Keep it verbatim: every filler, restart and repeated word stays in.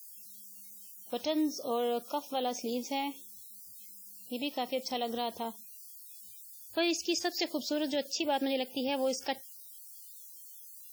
Buttons और कफ वाला sleeves है, ये भी काफी अच्छा लग रहा था। पर इसकी सबसे खूबसूरत जो अच्छी बात मुझे लगती है वो इसका